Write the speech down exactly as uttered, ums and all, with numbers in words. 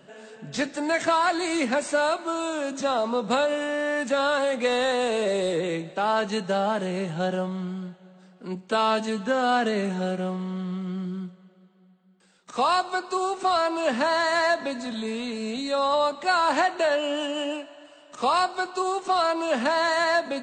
जितने खाली है सब जाम भर जाएंगे, ताजदारे हरम ताजदारे हरम। ख्वाब तूफान है बिजलियों का है डर, ख्वाब तूफान है